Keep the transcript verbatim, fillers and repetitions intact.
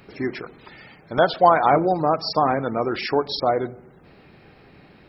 the future. And that's why I will not sign another short-sighted